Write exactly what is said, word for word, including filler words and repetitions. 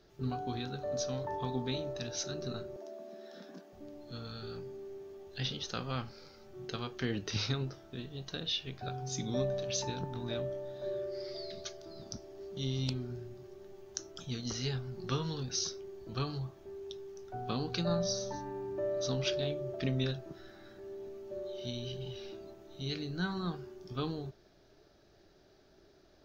numa corrida aconteceu algo bem interessante, né? Uh, a gente tava, tava perdendo, a gente até chegar em segundo, terceiro, não lembro. E, e eu dizia, vamos Luiz, vamos, vamos que nós, nós vamos chegar em primeiro. E, e ele, não, não, vamos...